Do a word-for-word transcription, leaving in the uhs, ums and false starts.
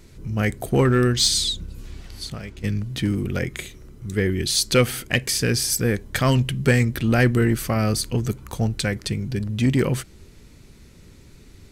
my quarters, so I can do like various stuff, access the account bank library files of the contacting the duty of